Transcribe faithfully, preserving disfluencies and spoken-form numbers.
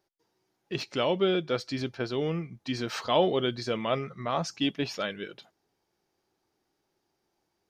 Ich glaube, dass diese Person, diese Frau oder dieser Mann maßgeblich sein wird.